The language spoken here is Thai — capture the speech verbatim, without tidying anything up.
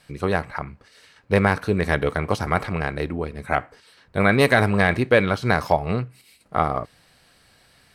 ที่เขาอยากทำได้มากขึ้นในขณะเดียวกันก็สามารถทำงานได้ด้วยนะครับดังนั้นเนี่ยการทำงานที่เป็นลักษณะของเอ่อ